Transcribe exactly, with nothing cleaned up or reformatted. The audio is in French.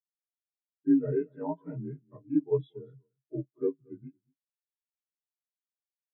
Il a été entraîné par Guy Brosseler au club de Lille.